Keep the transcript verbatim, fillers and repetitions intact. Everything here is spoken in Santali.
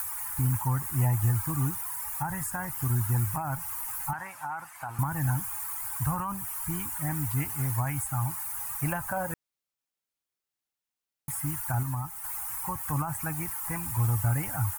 ᱯᱤᱱ ᱠᱳᱰ ᱮᱭᱟᱭ ᱜᱮᱞ ᱛᱩᱨᱩᱭ ᱟᱨᱮ ᱥᱟᱭ ᱛᱩᱨᱩᱭ ᱜᱮᱞ ᱵᱟᱨ ᱟᱨᱮ ᱟᱨ ᱛᱟᱞᱢᱟ ᱨᱮᱱᱟᱜ ᱫᱷᱚᱨᱚᱱ ᱯᱤ ᱮᱢ ᱡᱮ ᱮ ᱳᱣᱟᱭ ᱥᱟᱶ ᱮᱞᱟᱠᱟ ᱨᱮ ᱛᱟᱞᱢᱟ ᱠᱚ ᱛᱚᱞᱟᱥ ᱞᱟᱹᱜᱤᱫ ᱛᱮᱢ ᱜᱚᱲᱚ ᱫᱟᱲᱮᱭᱟᱜᱼᱟ?